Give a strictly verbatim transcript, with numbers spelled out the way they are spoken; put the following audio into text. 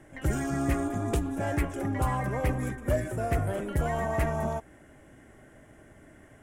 Blues and tomorrow it will surrender.